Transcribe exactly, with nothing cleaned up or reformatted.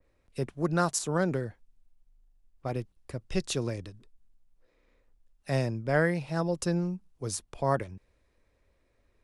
It would not surrender, but it capitulated. And Barry Hamilton was pardoned.